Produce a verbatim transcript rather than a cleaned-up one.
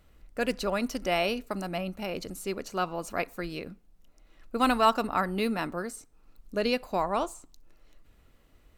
Go to Join Today from the main page and see which level is right for you. We want to welcome our new members, Lydia Quarles,